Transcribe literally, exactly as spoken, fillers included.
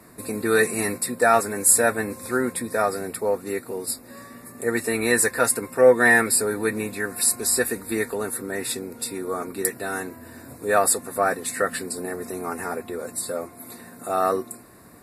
We can do it in two thousand seven through two thousand twelve vehicles. Everything is a custom program, so we would need your specific vehicle information to um, get it done. We also provide instructions and everything on how to do it. So. Uh,